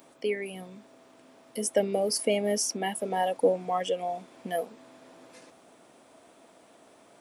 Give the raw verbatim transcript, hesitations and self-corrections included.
theorem is the most famous mathematical marginal note.